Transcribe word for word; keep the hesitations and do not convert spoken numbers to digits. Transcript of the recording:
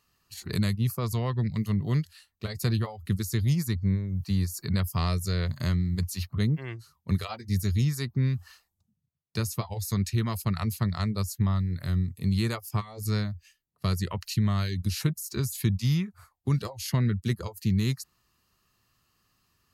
Energieversorgung und, und, und. Gleichzeitig auch gewisse Risiken, die es in der Phase ähm, mit sich bringt. Mhm. Und gerade diese Risiken, das war auch so ein Thema von Anfang an, dass man ähm, in jeder Phase quasi optimal geschützt ist für die und auch schon mit Blick auf die nächste